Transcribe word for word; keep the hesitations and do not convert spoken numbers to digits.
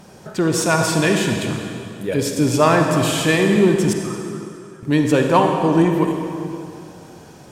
Character assassination term. Yes. It's designed to shame you into... It means I don't believe what...